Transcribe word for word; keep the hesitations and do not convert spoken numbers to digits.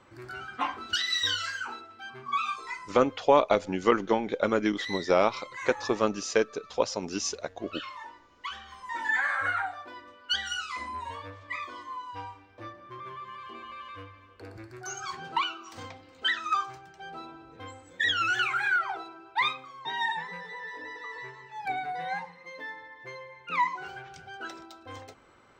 vingt-trois avenue Wolfgang Amadeus Mozart, quatre-vingt-dix-sept, trois cent dix à Kourou.